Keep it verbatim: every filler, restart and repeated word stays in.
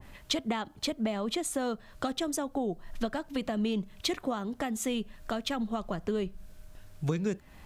chất đạm, chất béo, chất xơ có trong rau củ và các vitamin, chất khoáng, canxi có trong hoa quả tươi. Với người